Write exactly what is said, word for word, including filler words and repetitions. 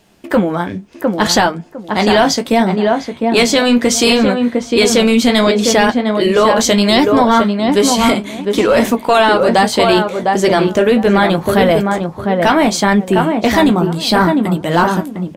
כמובן, כמובן. עכשיו, אני לא אשקר. יש ימים קשים, יש ימים שאני מרגישה לא, שאני נראית נורא, וכאילו איפה כל העבודה שלי, זה גם תלוי במה אני אוכלת, כמה ישנתי, איך אני מרגישה, אני בלחץ.